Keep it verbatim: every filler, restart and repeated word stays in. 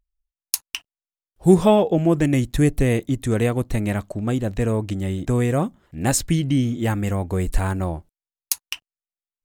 Huho ũmũthĩ nĩ ituĩte itua rĩa gũteng'era kuma irathĩro nginya ithũĩro na spidi ya mĩrongo ĩtano.